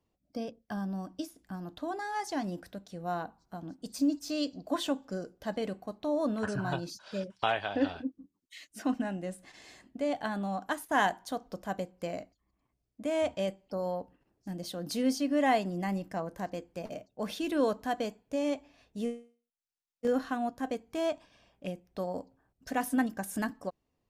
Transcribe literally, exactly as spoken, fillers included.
で、あの、いすあの、東南アジアに行くときは、あの、いちにちごしょく食べることをノルマにして、はいはいはい。そうなんです。で、あの、朝ちょっと食べて、で、えっと、なんでしょう、じゅうじぐらいに何かを食べて、お昼を食べて、夕夕飯を食べて、えっと、プラス何かスナックを。